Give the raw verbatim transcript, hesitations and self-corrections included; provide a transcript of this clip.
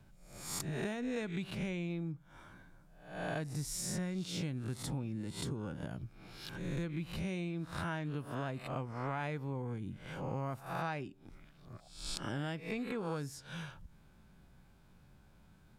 and there became a dissension between the two of them. There became kind of like a rivalry or a fight. And I think it was